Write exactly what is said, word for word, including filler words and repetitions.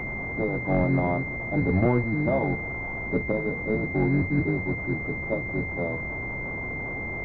still going on. And the more you know, the better able you'll be able to protect yourself